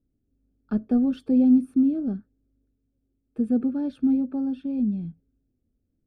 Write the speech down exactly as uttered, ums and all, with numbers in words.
От того, что я не смела, ты забываешь мое положение.